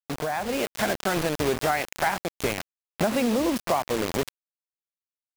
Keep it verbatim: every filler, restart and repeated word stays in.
gravity, it kind of turns into a giant traffic jam. Nothing moves properly.